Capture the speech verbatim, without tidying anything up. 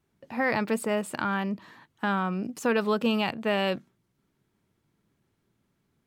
Her emphasis on um, sort of looking at the